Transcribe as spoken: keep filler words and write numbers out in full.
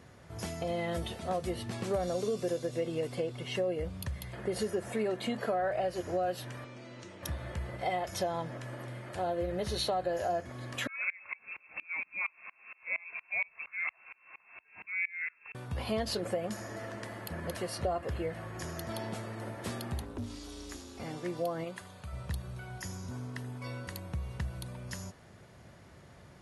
and I'll just run a little bit of the videotape to show you. This is the three oh two car as it was at um, uh, the Mississauga uh, handsome thing. Let's just stop it here and rewind.